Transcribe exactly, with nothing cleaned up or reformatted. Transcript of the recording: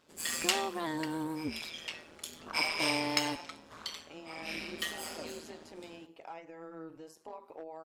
Go around. And you can use it to make either this book or